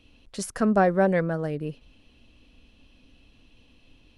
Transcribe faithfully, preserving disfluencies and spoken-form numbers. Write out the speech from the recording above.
Just come by runner, my lady.